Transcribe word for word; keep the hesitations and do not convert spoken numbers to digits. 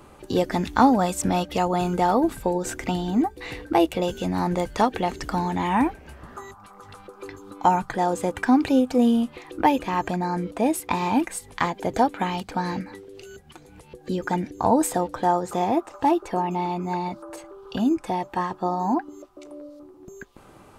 You can always make your window full screen by clicking on the top left corner, or close it completely by tapping on this X at the top right one. You can also close it by turning it into a bubble.